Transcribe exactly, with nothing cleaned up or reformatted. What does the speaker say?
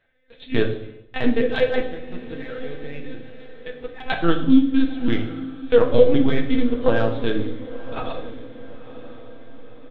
Yes, and I, I think the scenario changes. If the Packers lose this week, their only way of beating the playoffs is uh,